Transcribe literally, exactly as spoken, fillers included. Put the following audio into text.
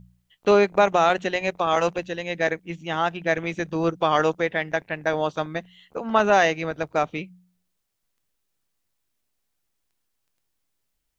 तो एक बार बाहर चलेंगे, पहाड़ों पे चलेंगे, गर्म इस यहाँ की गर्मी से दूर पहाड़ों पे ठंडक ठंडक मौसम में, तो मजा आएगी मतलब काफी।